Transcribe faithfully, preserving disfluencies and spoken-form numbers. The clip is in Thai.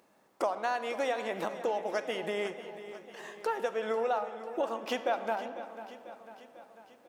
ก่อนหน้านี้ก็ยังเห็นทำตัวปกติดีก็จะไปรู้ล่ะว่าเขาคิดแบบนั้น